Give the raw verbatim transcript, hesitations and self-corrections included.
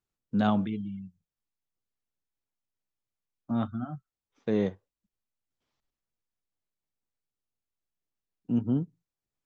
Não, beleza. Aham. Certo. Uhum.